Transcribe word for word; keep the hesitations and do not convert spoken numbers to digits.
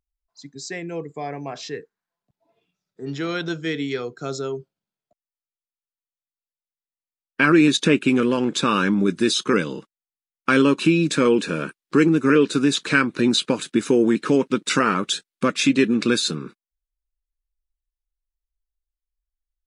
so you can stay notified on my shit. Enjoy the video, cuzzo. Ari is taking a long time with this grill. I low-key told her, bring the grill to this camping spot before we caught the trout, but she didn't listen.